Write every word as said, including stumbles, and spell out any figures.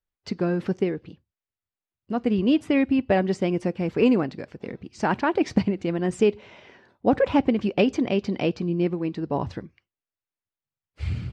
to go for therapy. Not that he needs therapy, but I'm just saying it's okay for anyone to go for therapy. So I tried to explain it to him, and I said, what would happen if you ate and ate and ate and you never went to the bathroom?